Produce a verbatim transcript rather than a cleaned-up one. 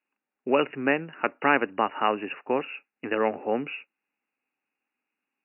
Wealthy men had private bathhouses, of course, in their own homes.